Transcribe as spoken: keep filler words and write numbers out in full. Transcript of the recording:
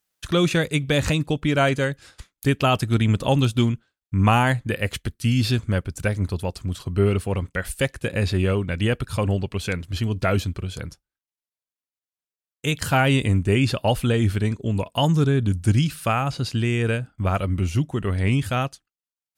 Disclosure, ik ben geen copywriter. Dit laat ik door iemand anders doen. Maar de expertise met betrekking tot wat er moet gebeuren voor een perfecte S E O, nou die heb ik gewoon honderd procent, misschien wel duizend procent. Ik ga je in deze aflevering onder andere de drie fases leren waar een bezoeker doorheen gaat